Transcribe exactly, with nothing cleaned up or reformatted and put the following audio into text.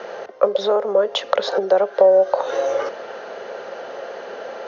обзор матча краснодар паок.